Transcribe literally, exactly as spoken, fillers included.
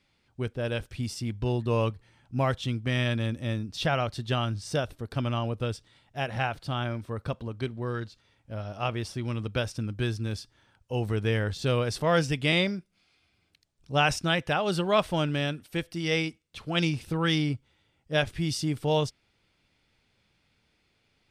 with that F P C Bulldog marching band. And, and shout out to John Seth for coming on with us at halftime for a couple of good words. Uh, obviously one of the best in the business over there. So as far as the game last night, that was a rough one, man. fifty-eight twenty-three F P C falls.